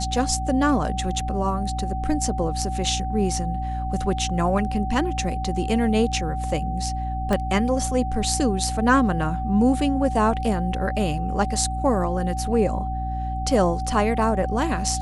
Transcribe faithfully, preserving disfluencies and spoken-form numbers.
just the knowledge which belongs to the principle of sufficient reason, with which no one can penetrate to the inner nature of things, but endlessly pursues phenomena, moving without end or aim, like a squirrel in its wheel, till, tired out at last,